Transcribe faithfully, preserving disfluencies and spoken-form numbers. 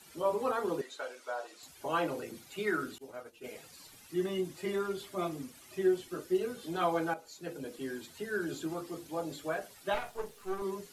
Well, the one I'm really excited about is finally Tears will have a chance. You mean Tears from Tears for Fears? No, and not sniffing the tears. Tears, who worked with Blood and Sweat. That would prove